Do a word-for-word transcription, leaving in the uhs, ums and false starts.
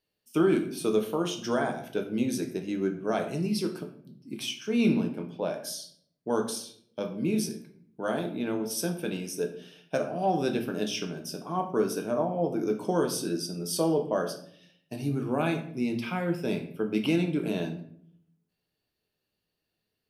through. So the first draft of music that he would write, and these are co- extremely complex works of music, right? You know, with symphonies that had all the different instruments, and operas that had all the, the choruses and the solo parts. And he would write the entire thing from beginning to end